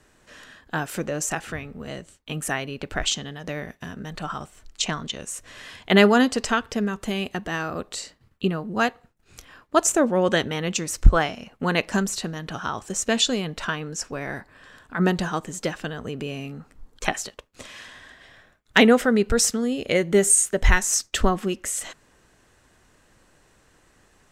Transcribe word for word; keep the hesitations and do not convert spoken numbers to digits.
uh, for those suffering with anxiety, depression, and other uh, mental health challenges. And I wanted to talk to Martin about, you know, what what's the role that managers play when it comes to mental health, especially in times where our mental health is definitely being tested. I know for me personally, it, this the past twelve weeks